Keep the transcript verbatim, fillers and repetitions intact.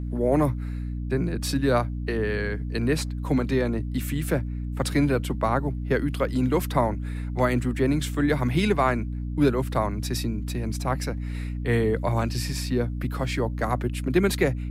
Warner, den øh, tidligere øh, næstkommanderende i FIFA fra Trinidad og Tobago, her ytrer i en lufthavn, hvor Andrew Jennings følger ham hele vejen ud af lufthavnen til, sin, til hans taxa, øh, og han til sidst siger, because you're garbage. Men det, man skal